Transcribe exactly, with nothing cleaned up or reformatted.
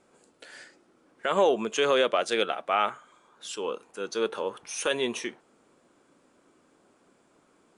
然后我们最后要把这个喇叭锁的这个头穿进去。